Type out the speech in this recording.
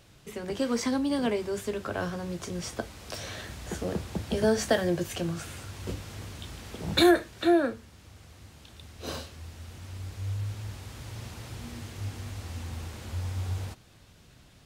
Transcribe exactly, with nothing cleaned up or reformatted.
ですよね。結構しゃがみながら移動するから花道の下、そう油断したらねぶつけます